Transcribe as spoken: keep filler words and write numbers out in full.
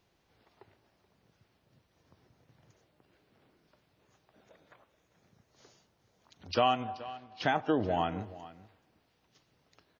John chapter one,